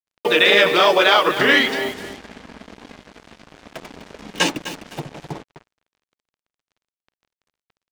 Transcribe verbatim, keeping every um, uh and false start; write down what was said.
The damn go without repeat.